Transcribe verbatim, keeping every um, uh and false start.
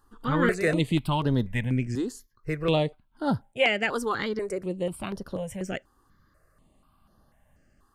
I reckon if you told him it didn't exist, he'd be like, huh. Yeah, that was what Aiden did with the Santa Claus. He was like,